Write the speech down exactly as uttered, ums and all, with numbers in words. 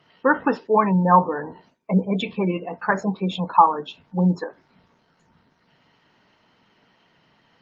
Burke was born in Melbourne and educated at Presentation College, Windsor.